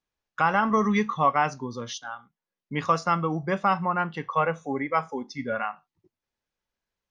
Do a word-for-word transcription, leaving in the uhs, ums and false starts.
قلم رو روی کاغذ گذاشتم. میخواستم به او بفهمانم که کار فوری و فوتی دارم.